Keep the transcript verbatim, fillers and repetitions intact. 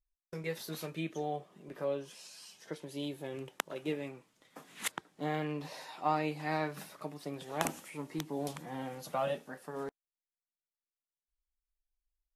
some gifts to some people because it's Christmas Eve and like giving. And I have a couple things wrapped for some people, and that's about it for